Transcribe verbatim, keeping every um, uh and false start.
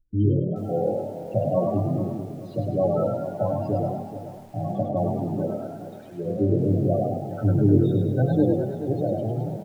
也我找到自己想要的方向啊，找到自己的有这个目标，可能这个是，但是我想说，